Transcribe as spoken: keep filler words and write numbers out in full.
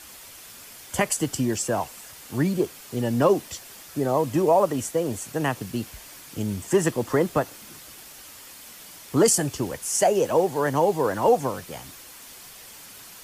Text it to yourself. Read it in a note. You know, do all of these things. It doesn't have to be in physical print, but listen to it. Say it over and over and over again.